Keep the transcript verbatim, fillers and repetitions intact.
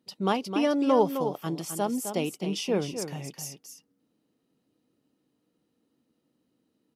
might be unlawful under some state insurance codes.